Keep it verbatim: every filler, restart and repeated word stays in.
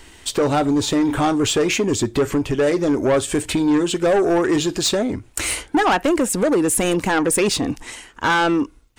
Still having the same conversation? Is it different today than it was fifteen years ago, or is it the same? No, I think it's really the same conversation. Um,